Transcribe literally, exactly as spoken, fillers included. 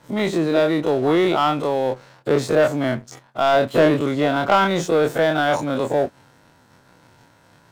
Εμείς δηλαδή το will, αν το περιστρέφουμε, ποια λειτουργία να κάνει, στο εφ ένα έχουμε το focus